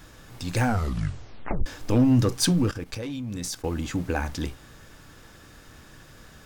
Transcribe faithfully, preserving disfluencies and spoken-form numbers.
Die Gerli. Drunter zu ein geheimnisvolle Schublädli.